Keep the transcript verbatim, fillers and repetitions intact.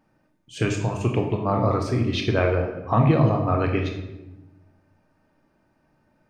Söz konusu toplumlar arası ilişkilerde hangi alanlarda gelişir?